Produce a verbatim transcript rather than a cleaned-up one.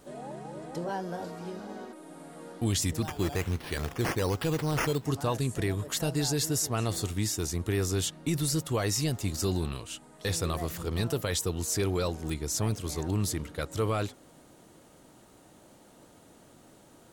Do I love you? O Instituto Politécnico Viana do Castelo acaba de lançar o portal de emprego que está desde esta semana ao serviço das empresas e dos atuais e antigos alunos. Esta nova ferramenta vai estabelecer o elo de ligação entre os alunos e o mercado de trabalho,